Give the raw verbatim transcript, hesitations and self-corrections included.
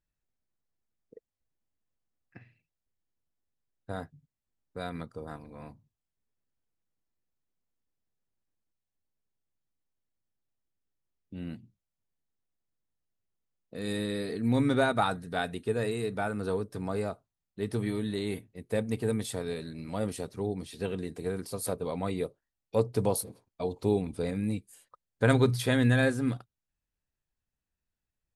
ها. فاهمك فاهمك اه. مم. إيه المهم بقى بعد بعد كده ايه، بعد ما زودت الميه لقيته بيقول لي ايه، انت يا ابني كده مش ه... الميه مش هتروح، مش هتغلي، انت كده الصلصه هتبقى ميه، حط بصل او توم، فاهمني؟ فانا ما كنتش فاهم ان انا لازم.